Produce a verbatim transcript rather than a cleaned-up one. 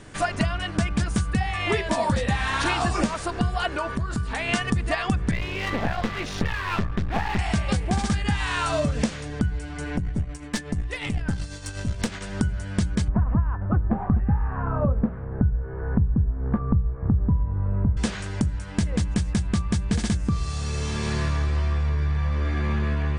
Slide down and make the stand. We pour it out. Change is possible, I know firsthand. If you're down with being healthy, shout. Hey, let's pour it out. Yeah. Ha-ha, let's pour it out.